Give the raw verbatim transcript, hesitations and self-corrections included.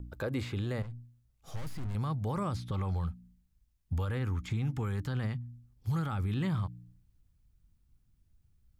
म्हाका दिशिल्लें हो सिनेमा बरो आसतलो म्हूण. बरे रुचीन पळयतलें म्हूण राविल्लें हांव.